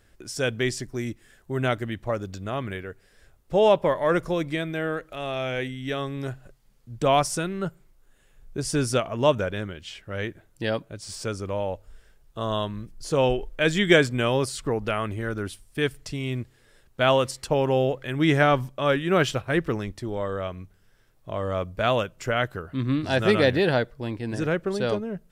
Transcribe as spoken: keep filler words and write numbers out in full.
said basically we're not going to be part of the denominator. Pull up our article again there, uh, young Dawson. This is, uh, I love that image, right? Yep. That just says it all. Um, so as you guys know, let's scroll down here. There's fifteen ballots total, and we have, uh, you know, I should hyperlink to our um, our uh, ballot tracker. Mm-hmm. I think I did hyperlink in there. Is it hyperlinked so, on there?